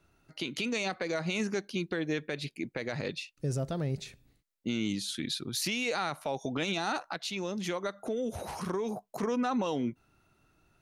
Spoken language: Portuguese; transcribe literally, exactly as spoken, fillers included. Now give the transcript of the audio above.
Quem, quem ganhar pega a Rensga, quem perder pede, pega a Red. Exatamente. Isso, isso. Se a Falco ganhar, a Team One joga com o Cru, cru na mão.